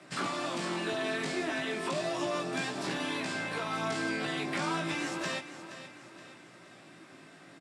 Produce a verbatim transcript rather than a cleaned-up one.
Kom deg hjem for å betrygge meg.